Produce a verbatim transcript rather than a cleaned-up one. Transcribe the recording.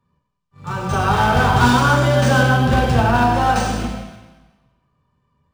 Antara